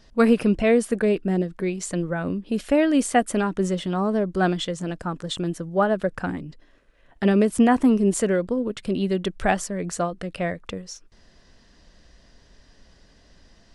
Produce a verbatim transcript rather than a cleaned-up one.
Where he compares the great men of Greece and Rome, he fairly sets in opposition all their blemishes and accomplishments of whatever kind, and omits nothing considerable which can either depress or exalt their characters.